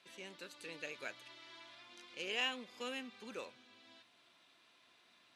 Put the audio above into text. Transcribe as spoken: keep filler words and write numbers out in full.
mil novecientos treinta y cuatro. Era un joven puro.